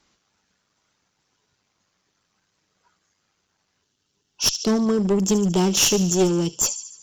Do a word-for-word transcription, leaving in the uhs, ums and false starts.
что мы будем дальше делать